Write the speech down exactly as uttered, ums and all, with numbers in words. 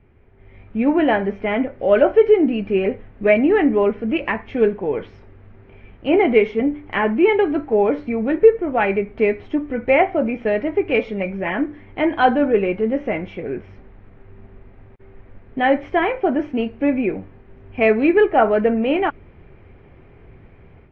You will understand all of it in detail when you enroll for the actual course. In addition, at the end of the course, you will be provided tips to prepare for the certification exam and other related essentials. Now it's time for the sneak preview. Here we will cover the main